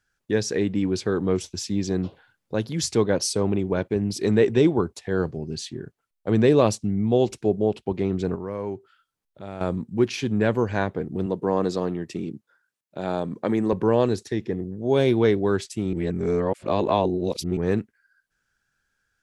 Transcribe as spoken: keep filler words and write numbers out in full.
Yes, A D was hurt most of the season. Like, you still got so many weapons, and they, they were terrible this year. I mean, they lost multiple, multiple games in a row, um, which should never happen when LeBron is on your team. Um, I mean, LeBron has taken way, way worse team, and they're all, all, all win.